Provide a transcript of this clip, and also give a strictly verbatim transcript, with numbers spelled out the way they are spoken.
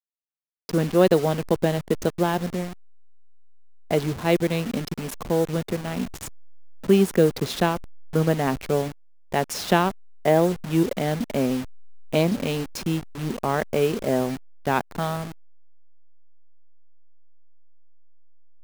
to enjoy the wonderful benefits of lavender as you hibernate into these cold winter nights, please go to Shop Lumanatural. That's Shop, L U M A N A T U R A L dot com.